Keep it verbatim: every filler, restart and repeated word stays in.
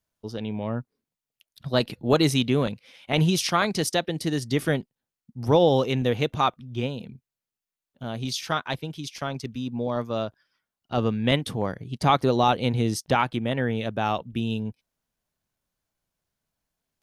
anymore. Like, what is he doing? And he's trying to step into this different role in the hip hop game. Uh, he's trying. I think he's trying to be more of a of a mentor. He talked a lot in his documentary about being